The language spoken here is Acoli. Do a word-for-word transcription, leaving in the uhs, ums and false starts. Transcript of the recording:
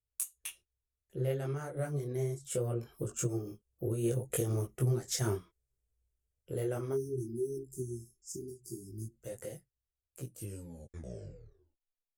Lela ma rangine col ocung wiye okemo tung acam, lela man ki ciniti me peke ki jengo.